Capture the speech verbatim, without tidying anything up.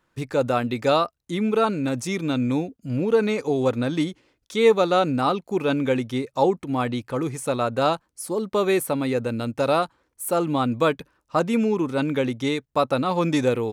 ಭಿಕದಾಂಡಿಗ ಇಮ್ರಾನ್ ನಜೀರ್ನನ್ನು ಮೂರನೇ ಓವರ್ನಲ್ಲಿ ಕೇವಲ ನಾಲ್ಕು ರನ್ಗಳಿಗೆ ಔಟ್ ಮಾಡಿ ಕಳುಹಿಸಲಾದ ಸ್ವಲ್ಪವೇ ಸಮಯದ ನಂತರ ಸಲ್ಮಾನ್ ಬಟ್ ಹದಿಮೂರು ರನ್ಗಳಿಗೆ ಪತನ ಹೊಂದಿದರು.